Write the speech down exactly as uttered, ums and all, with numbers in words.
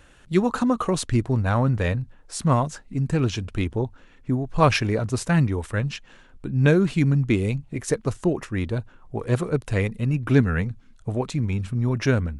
You will come across people now and then, smart, intelligent people, who will partially understand your French, but no human being, except the thought reader, will ever obtain any glimmering of what you mean from your German.